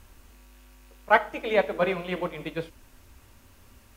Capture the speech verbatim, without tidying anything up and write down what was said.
Practically, you have to worry only about integers.